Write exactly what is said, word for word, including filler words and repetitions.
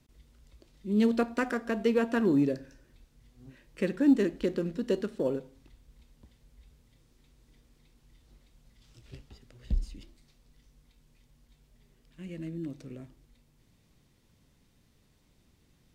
Ne t'attacca a cadevata lui. Quelqu'un qui est un peu tête folle. Ok, je sais pas où je suis. Ah, il y en a une autre là.